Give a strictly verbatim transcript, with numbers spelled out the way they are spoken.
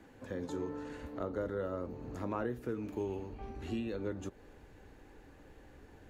है जो अगर हमारे फिल्म को भी अगर जो